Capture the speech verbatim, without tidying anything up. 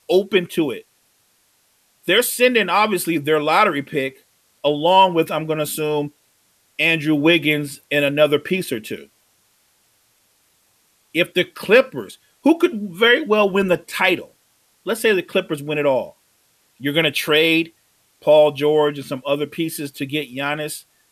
open to it. They're sending, obviously, their lottery pick along with, I'm going to assume, Andrew Wiggins and another piece or two. If the Clippers, who could very well win the title, let's say the Clippers win it all, you're going to trade Paul George and some other pieces to get Giannis